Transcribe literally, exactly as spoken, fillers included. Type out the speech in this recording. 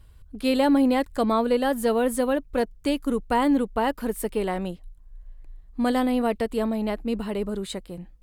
गेल्या महिन्यात कमावलेला जवळजवळ प्रत्येक रुपयान् रुपया खर्च केलाय मी. मला नाही वाटत या महिन्यात मी भाडे भरू शकेन.